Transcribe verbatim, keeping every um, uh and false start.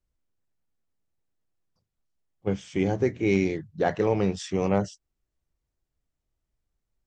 Pues fíjate que ya que lo mencionas,